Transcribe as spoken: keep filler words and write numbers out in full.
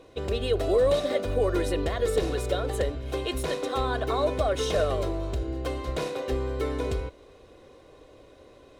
Media World Headquarters in Madison, Wisconsin, it's the Todd Alba Show.